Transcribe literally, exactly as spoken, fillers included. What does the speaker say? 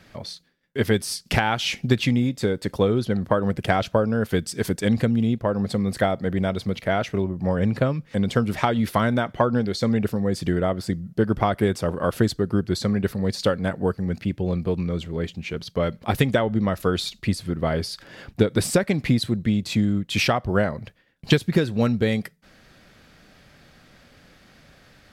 else. If it's cash that you need to to close, maybe partner with the cash partner. If it's if it's income you need, partner with someone that's got maybe not as much cash, but a little bit more income. And in terms of how you find that partner, there's so many different ways to do it. Obviously, BiggerPockets, our, our Facebook group, there's so many different ways to start networking with people and building those relationships. But I think that would be my first piece of advice. The the second piece would be to to shop around. Just because one bank